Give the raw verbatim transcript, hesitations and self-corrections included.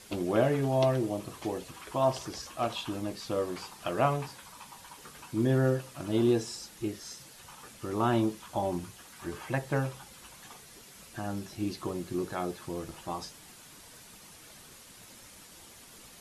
where you are. You want, of course, the fastest Arch Linux service around. Mirror and alias is relying on Reflector, and he's going to look out for the fast